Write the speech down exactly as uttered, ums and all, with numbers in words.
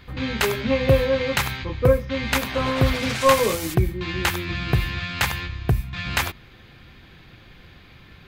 Even here, for persons it's only for you.